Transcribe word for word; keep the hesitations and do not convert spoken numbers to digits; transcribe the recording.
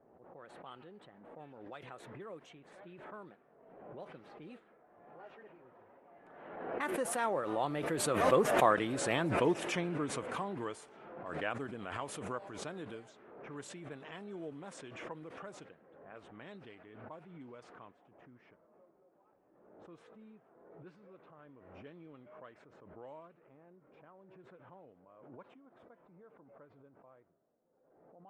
Correspondent and former White House Bureau Chief Steve Herman. Welcome, Steve. Pleasure to be with you. At this hour, lawmakers of both parties and both chambers of Congress are gathered in the House of Representatives to receive an annual message from the President, as mandated by the U S Constitution. So, Steve, this is a time of genuine crisis abroad and challenges at home. Uh, what do you expect to hear from President Biden? Well,